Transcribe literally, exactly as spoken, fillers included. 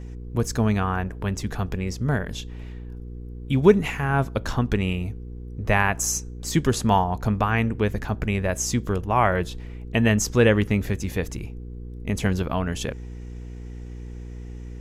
what's going on when two companies merge. You wouldn't have a company that's super small combined with a company that's super large and then split everything fifty-fifty in terms of ownership.